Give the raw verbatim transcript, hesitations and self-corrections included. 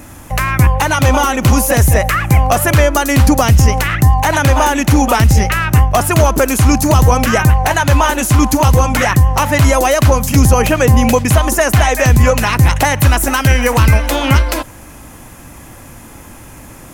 And I'm a man who pusses it. Or say me man in two banchi. And I'm a man in two banchi. Or say one penny slew to Agombia. And I'm a man who slew to Agombia. I feel you why you confused or German Nimo. Be some sense type and Biom Naka. Head and a cinnamon.